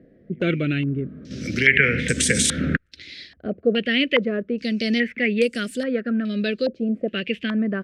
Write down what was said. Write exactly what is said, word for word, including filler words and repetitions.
बेहतर बनाएंगे। Greater success. आपको बताएं तजारती कंटेनर्स का ये काफिला यकम नवंबर को चीन से पाकिस्तान में दाखिल